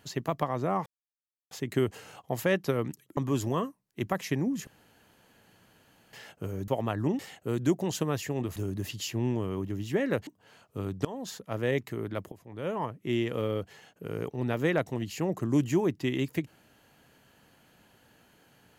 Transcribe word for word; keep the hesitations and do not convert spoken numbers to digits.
C'est pas par hasard. C'est que, en fait, euh, un besoin, et pas que chez nous, euh, format long, euh, de consommation de, de, de fiction euh, audiovisuelle, euh, dense, avec euh, de la profondeur, et euh, euh, on avait la conviction que l'audio était effectivement